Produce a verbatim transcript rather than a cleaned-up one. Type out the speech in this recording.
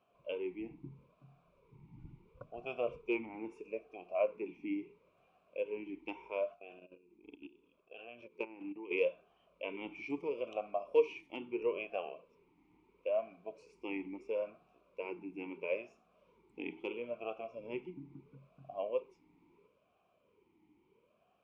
قريبين، وتقدر تعمل عليه سيلكت وتعدل فيه الرينج بتاعها، الرينج بتاع الرؤية، يعني أنا مش هشوفها غير لما أخش في قلب الرؤية دوت. تمام. بوكس ستايل مثلا تعدل زي ما أنت عايز. طيب خلينا دلوقتي مثلا هاجي اهوت